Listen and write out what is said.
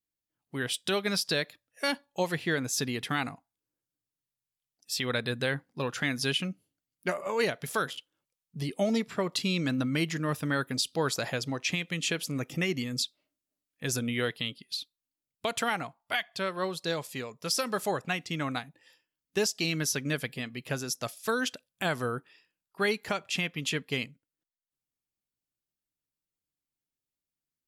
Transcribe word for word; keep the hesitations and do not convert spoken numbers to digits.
We are still going to stick eh, over here in the city of Toronto. See what I did there? Little transition. Oh, oh yeah, but first, the only pro team in the major North American sports that has more championships than the Canadiens is the New York Yankees. But Toronto, back to Rosedale Field, December fourth, nineteen oh nine. This game is significant because it's the first ever Grey Cup championship game.